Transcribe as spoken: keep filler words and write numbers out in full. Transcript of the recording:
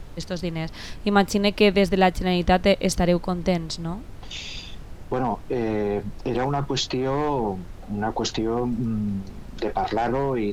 aquests diners. Imagine que des de la Generalitat estareu contents, no? Bueno, eh, era una qüestió, una qüestió de parlar-ho i